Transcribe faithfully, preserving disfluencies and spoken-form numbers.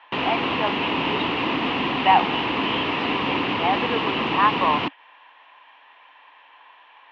any of these issues that we need to inevitably tackle